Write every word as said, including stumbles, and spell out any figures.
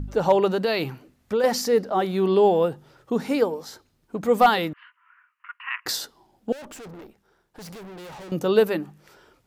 the whole of the day. Blessed are you, Lord, who heals, who provides, protects, walks with me, has given me a home to live in.